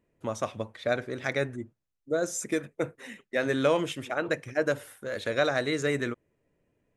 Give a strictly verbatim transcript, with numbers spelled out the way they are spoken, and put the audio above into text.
مع صاحبك، مش عارف ايه الحاجات دي. بس كده. يعني اللي هو مش مش عندك هدف شغال عليه زي دلوقتي.